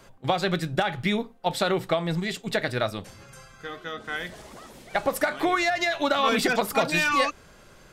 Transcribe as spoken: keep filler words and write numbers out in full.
Uważaj, będzie Doug bił obszarówką, więc musisz uciekać od razu. Okej, okej, okej. Ja podskakuję, nie udało no mi się podskoczyć. Nie.